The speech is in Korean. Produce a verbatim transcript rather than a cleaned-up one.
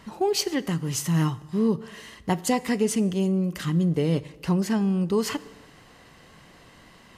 홍시를 따고 있어요. 오, 납작하게 생긴 감인데 경상도 삿